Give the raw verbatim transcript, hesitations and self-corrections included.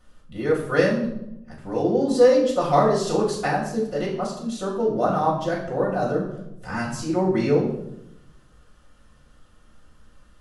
Dear friend, at Raoul's age the heart is so expansive that it must encircle one object or another, fancied or real.